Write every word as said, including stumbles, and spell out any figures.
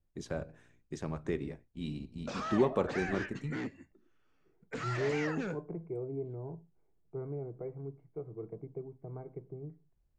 esa, esa materia. ¿Y, y, y tú, aparte de marketing? Yo, otro que odie, no. Pero mira, me parece muy chistoso porque a ti te gusta marketing